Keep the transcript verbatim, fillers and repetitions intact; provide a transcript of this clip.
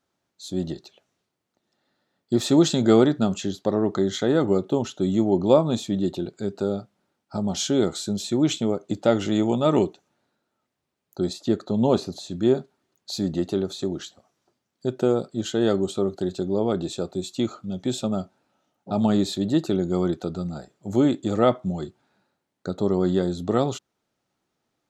свидетель. И Всевышний говорит нам через пророка Ишаягу о том, что его главный свидетель – это ха-Машиах, Сын Всевышнего, и также его народ, то есть те, кто носят в себе свидетеля Всевышнего. Это Ишаягу сорок третья глава, десятый стих, написано: «А мои свидетели, говорит Адонай, вы и раб мой, которого я избрал,